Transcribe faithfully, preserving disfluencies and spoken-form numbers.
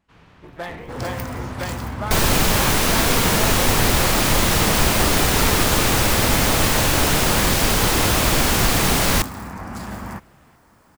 Bang, bang, bang, bang.